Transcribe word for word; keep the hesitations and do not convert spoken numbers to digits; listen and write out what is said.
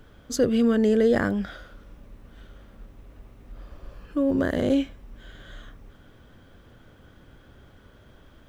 สือพิมพ์วันนี้หรือยังรู้ไหม